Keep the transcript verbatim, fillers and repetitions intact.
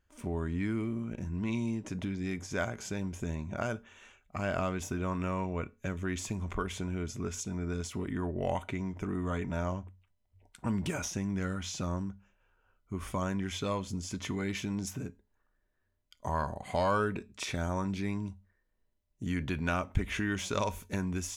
for you and me to do the exact same thing. I I obviously don't know what every single person who is listening to this, what you're walking through right now. I'm guessing there are some who find yourselves in situations that are hard, challenging. You did not picture yourself in this